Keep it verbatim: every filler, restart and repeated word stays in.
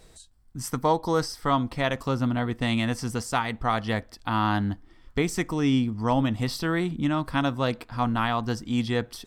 It's the vocalist from Cataclysm and everything, and this is a side project on basically Roman history, you know, kind of like how Niall does Egypt